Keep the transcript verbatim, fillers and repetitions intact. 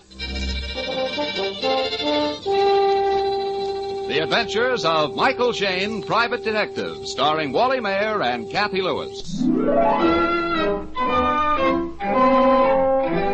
The Adventures of Michael Shayne, Private Detective, starring Wally Mayer and Kathy Lewis.